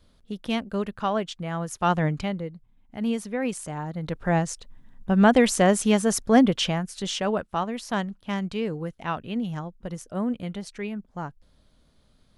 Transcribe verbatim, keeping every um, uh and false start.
He can't go to college now as father intended, and he is very sad and depressed. But mother says he has a splendid chance to show what father's son can do without any help but his own industry and pluck.